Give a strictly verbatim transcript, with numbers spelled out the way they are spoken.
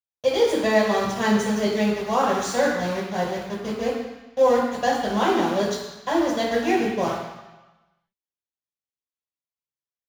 It is a very long time since I drank the water, certainly, replied Mister Pickwick, for, to the best of my knowledge, I was never here before.